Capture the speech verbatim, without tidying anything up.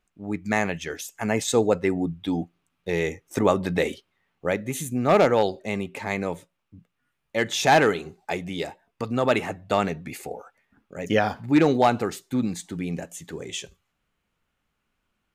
with managers and I saw what they would do uh, throughout the day, right? This is not at all any kind of earth-shattering idea, but nobody had done it before, right? Yeah. We don't want our students to be in that situation.